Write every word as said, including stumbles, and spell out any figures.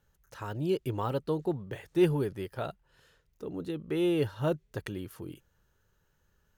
स्थानीय इमारतों को बहते हुए देखा तो मुझे बेहद तकलीफ़ हुई।